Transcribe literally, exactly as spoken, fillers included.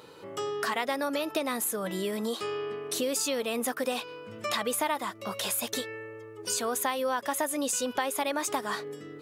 体のメンテナンスを理由にきゅう週連続で旅サラダを欠席。詳細を明かさずに心配されましたが、